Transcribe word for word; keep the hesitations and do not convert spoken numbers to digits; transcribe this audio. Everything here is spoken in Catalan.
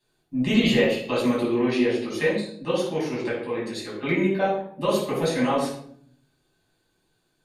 Dirigeix les metodologies docents dels cursos d'actualització clínica dels professionals.